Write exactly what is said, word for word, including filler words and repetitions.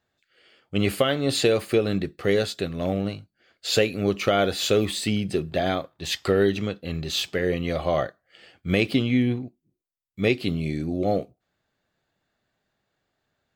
When you find yourself feeling depressed and lonely, Satan will try to sow seeds of doubt, discouragement, and despair in your heart, making you, making you want